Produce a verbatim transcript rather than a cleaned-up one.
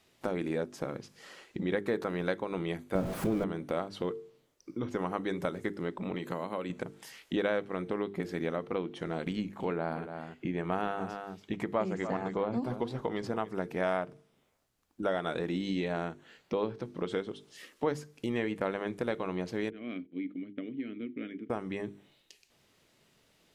estabilidad, ¿sabes? Y mira que también la economía está fundamentada sobre los temas ambientales que tú me comunicabas ahorita, y era de pronto lo que sería la producción agrícola y demás. ¿Y qué pasa? Que cuando todas estas Exacto. cosas comienzan a flaquear, la ganadería, todos estos procesos, pues inevitablemente la economía se viene abajo. Y como estamos llevando el planeta también